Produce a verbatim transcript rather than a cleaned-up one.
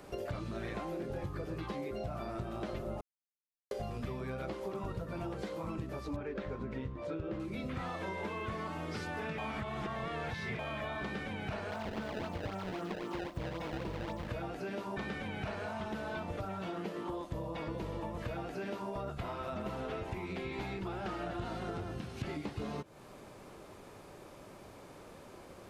え離れて風に消えた。どうやら心を立て直す頃に黄昏近づき次のしてまし風を腹パンの風を今人